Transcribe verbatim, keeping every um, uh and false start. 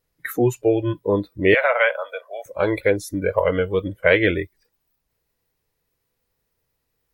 Fußboden und mehrere an den Hof angrenzende Räume wurden freigelegt.